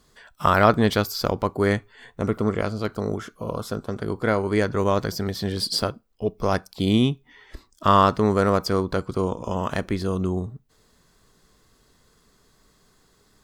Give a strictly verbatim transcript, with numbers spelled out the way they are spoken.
A relatívne často sa opakuje, napriek tomu, že ja som sa k tomu už o, sem tam tak okrajovo vyjadroval, tak si myslím, že sa oplatí a tomu venovať celú takúto o, epizódu.